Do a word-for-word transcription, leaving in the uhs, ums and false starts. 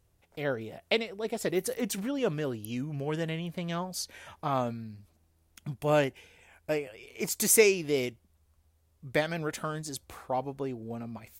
area. And it, like I said, it's it's really a milieu more than anything else. Um, but uh, it's to say that Batman Returns is probably one of my